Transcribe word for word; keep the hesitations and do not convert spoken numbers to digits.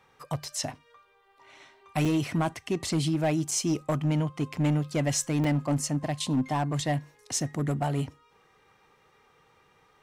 k otce. A jejich matky, přežívající od minuty k minutě ve stejném koncentračním táboře, se podobaly